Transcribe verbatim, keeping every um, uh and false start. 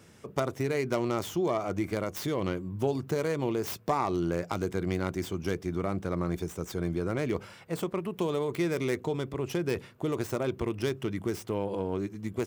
Partirei da una sua dichiarazione: volteremo le spalle a determinati soggetti durante la manifestazione in Via D'Amelio, e soprattutto volevo chiederle come procede quello che sarà il progetto di questo di questo